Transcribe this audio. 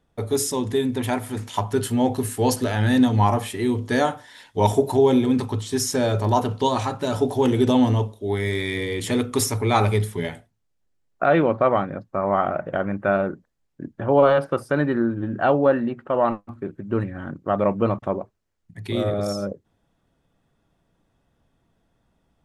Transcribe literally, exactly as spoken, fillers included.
قصه قلت لي انت مش عارف اتحطيت في موقف في وصل امانه وما اعرفش ايه وبتاع، واخوك هو اللي، وانت كنتش لسه طلعت بطاقه حتى، اخوك هو اللي جه ضمنك وشال القصه كلها على كتفه يعني. ايوه طبعا يا اسطى، هو يعني انت، هو يا اسطى السند ال- الاول ليك طبعا في في الدنيا يعني بعد ربنا طبعا. اكيد يا بس.